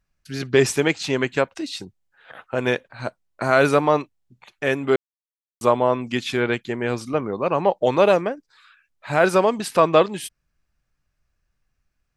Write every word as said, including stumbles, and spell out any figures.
Bizi beslemek için yemek yaptığı için. Hani he- her zaman en böyle zaman geçirerek yemeği hazırlamıyorlar ama ona rağmen her zaman bir standardın